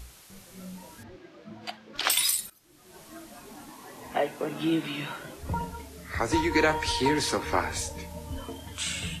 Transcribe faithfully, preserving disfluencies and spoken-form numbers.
I forgive you. How did you get up here so fast?